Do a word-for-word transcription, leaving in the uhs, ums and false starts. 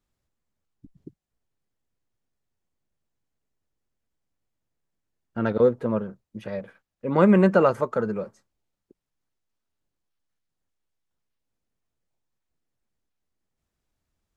انا جاوبت مرة، مش عارف. المهم ان انت اللي هتفكر دلوقتي.